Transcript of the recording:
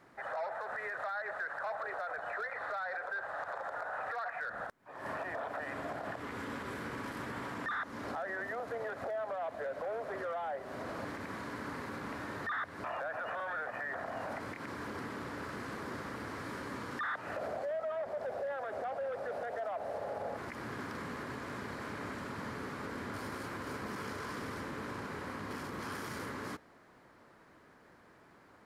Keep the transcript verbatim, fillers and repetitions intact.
Also be advised, there's companies on the tree side of this structure. Chief Speed. Are you using your camera up there? Those are your eyes. That's affirmative, Chief. Stand off with the camera. Tell me what you're picking up.